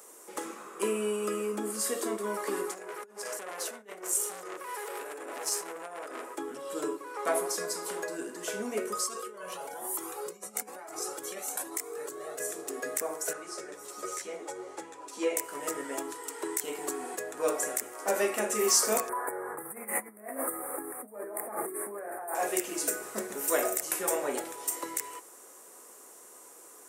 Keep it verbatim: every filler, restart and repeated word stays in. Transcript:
Et nous vous souhaitons donc de bonnes observations, même si euh, à ce moment-là, on ne peut pas forcément sortir de, de chez nous, mais pour ceux qui ont un jardin, n'hésitez pas à sortir, ça vous permet aussi de, de pouvoir observer ce magnifique ciel qui est quand même magnifique, qui est quand même beau à observer. Avec un télescope, des jumelles, ou alors par défaut avec les yeux. Voilà, différents moyens.